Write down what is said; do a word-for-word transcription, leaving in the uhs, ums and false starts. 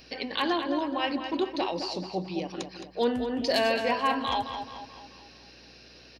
in aller Ruhe mal die Produkte auszuprobieren. Und, und äh, wir haben auch